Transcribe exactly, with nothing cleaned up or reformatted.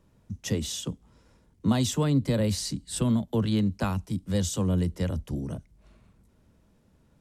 successo, ma i suoi interessi sono orientati verso la letteratura.